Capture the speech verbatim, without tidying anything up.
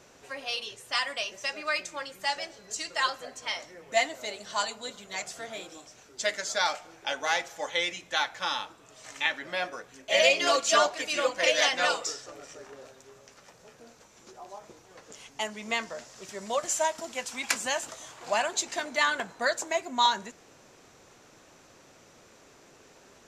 For Haiti, Saturday, February twenty-seventh, two thousand ten. Benefiting Hollywood Unites for Haiti. Check us out at ride for haiti dot com. And remember, it ain't no joke if you don't pay that note. And remember, if your motorcycle gets repossessed, why don't you come down to Bert's Mega Mall?